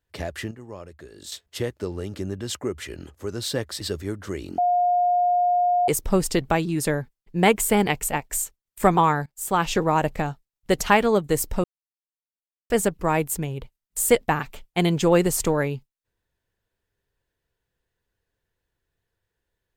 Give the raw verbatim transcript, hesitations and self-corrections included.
captioned eroticas. Check the link in the description for the sexes of your dreams. Is posted by user MegSanXX from r slash erotica. The title of this post is A Bridesmaid. Sit back and enjoy the story.